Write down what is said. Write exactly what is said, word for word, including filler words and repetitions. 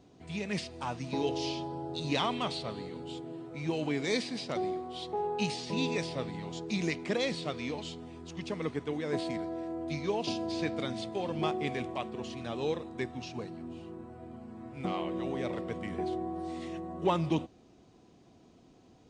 tienes a Dios y amas a Dios y obedeces a Dios y sigues a Dios y le crees a Dios, escúchame lo que te voy a decir. Dios se transforma en el patrocinador de tus sueños. No, yo voy a repetir eso. Cuando